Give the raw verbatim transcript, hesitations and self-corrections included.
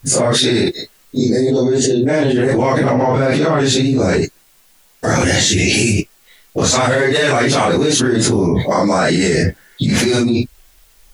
So shit, he leaned over to the manager, they walking out my backyard and shit, he like, bro, that shit hit. Once I heard that, like, trying to whisper it to him, I'm like, yeah, you feel me?